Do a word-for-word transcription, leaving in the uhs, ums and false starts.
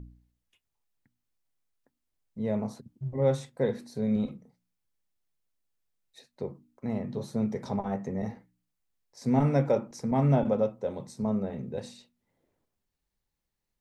いや、まあ、そこれはしっかり普通に、ちょっとね、ドスンって構えてね、つまんなか、つまんない場だったらもうつまんないんだし、